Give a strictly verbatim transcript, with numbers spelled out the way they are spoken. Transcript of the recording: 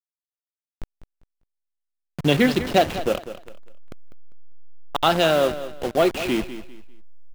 Now here's the catch, though. I have a white sheep